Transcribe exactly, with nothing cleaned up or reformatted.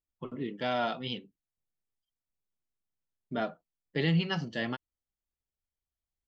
คนอื่นก็ไม่เห็นแบบเป็นเรื่องที่น่าสนใจมาก